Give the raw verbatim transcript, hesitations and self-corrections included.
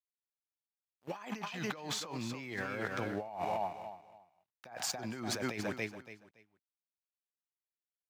Why did you go so near the wall? That's the news that they would.